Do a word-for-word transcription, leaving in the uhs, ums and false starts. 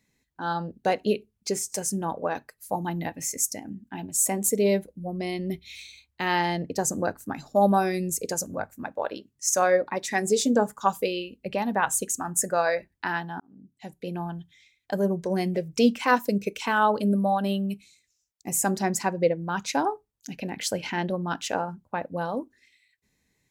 Um, but it just does not work for my nervous system. I'm a sensitive woman and it doesn't work for my hormones. It doesn't work for my body. So I transitioned off coffee again about six months ago and um, have been on a little blend of decaf and cacao in the morning. I sometimes have a bit of matcha. I can actually handle matcha quite well.